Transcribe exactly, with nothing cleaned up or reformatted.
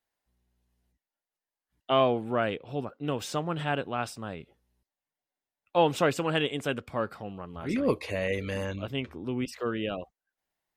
Oh, right. Hold on. No, someone had it last night. Oh, I'm sorry. Someone had it inside the park home run last night. Are you night. okay, man? I think Luis Gurriel.